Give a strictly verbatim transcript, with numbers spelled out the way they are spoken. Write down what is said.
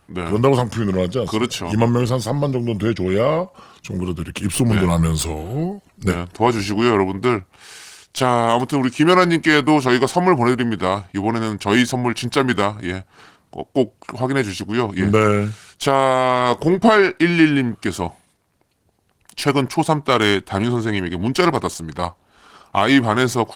네. 그런다고 상품이 늘어나지 않습니다. 그렇죠. 이만 명에서 한 삼만 정도는 돼줘야 정부도 이렇게 입소문도 네. 나면서 네. 네, 도와주시고요, 여러분들. 자, 아무튼 우리 김연아님께도 저희가 선물 보내드립니다. 이번에는 저희 선물 진짜입니다. 예, 꼭, 꼭 확인해 주시고요. 예. 네. 자, 공팔일일님께서 최근 초삼 딸의 담임 선생님에게 문자를 받았습니다. 아이 반에서